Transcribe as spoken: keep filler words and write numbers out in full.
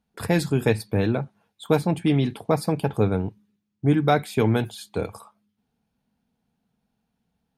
treize rue Respel, soixante-huit mille trois cent quatre-vingts Muhlbach-sur-Münster